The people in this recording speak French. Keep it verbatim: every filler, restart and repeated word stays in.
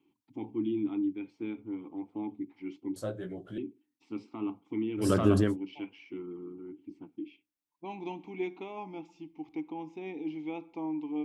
trampoline, anniversaire, euh, enfant, quelque chose comme ça, des mots-clés. Ça sera la première Pour la deuxième. recherche euh, qui s'affiche. Donc, dans tous les cas, merci pour tes conseils et je vais attendre